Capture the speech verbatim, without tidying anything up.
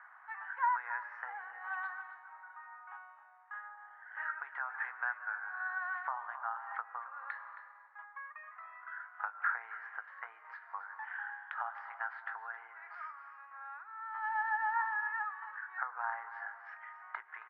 We are saved. We don't remember falling off the boat, but praise the fates for tossing us to waves. Horizons dipping